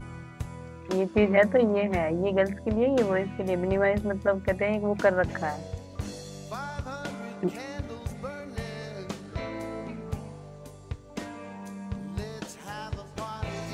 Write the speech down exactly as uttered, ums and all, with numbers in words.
ये चीज है तो ये है, ये गर्ल्स के लिए, ये बॉयज के लिए। मिनिमाइज मतलब कहते हैं वो कर रखा है।